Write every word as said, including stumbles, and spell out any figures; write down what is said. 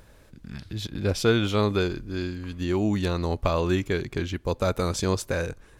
La seule genre de, de vidéo où ils en ont parlé que, que j'ai porté attention, c'était